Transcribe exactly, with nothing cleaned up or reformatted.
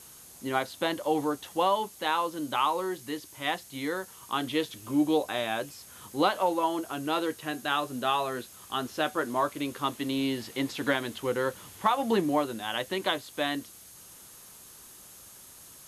You know, I've spent over twelve thousand dollars this past year on just Google ads, let alone another ten thousand dollars on separate marketing companies, Instagram and Twitter. Probably more than that. I think I've spent